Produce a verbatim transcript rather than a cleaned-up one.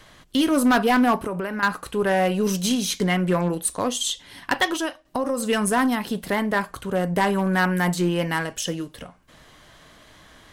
I rozmawiamy o problemach, które już dziś gnębią ludzkość, a także o rozwiązaniach i trendach, które dają nam nadzieję na lepsze jutro.